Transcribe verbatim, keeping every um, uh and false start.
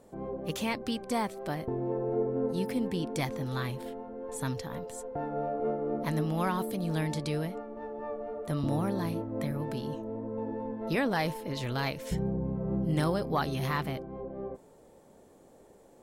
It can't beat death, but you can beat death in life sometimes. And the more often you learn to do it, the more light there will be. Your life is your life. Know it while you have it.